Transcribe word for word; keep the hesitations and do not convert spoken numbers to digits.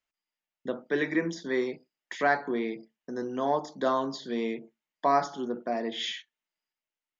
The Pilgrims Way Trackway and the North Downs Way pass through the parish.